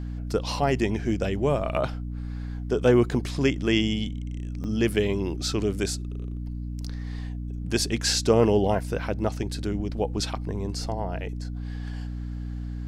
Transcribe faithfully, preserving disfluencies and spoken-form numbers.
that hiding who they were, that they were completely living sort of this this external life that had nothing to do with what was happening inside.